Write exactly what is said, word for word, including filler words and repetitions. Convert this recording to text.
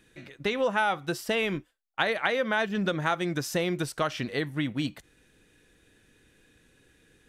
They will have the same, I, I imagine them having the same discussion every week.